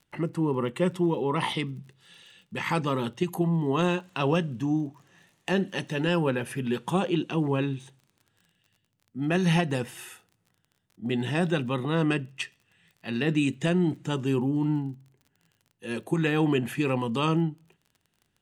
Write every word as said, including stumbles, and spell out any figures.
ورحمة وبركاته، وأرحب بحضراتكم، وأود أن أتناول في اللقاء الأول ما الهدف من هذا البرنامج الذي تنتظرون كل يوم في رمضان،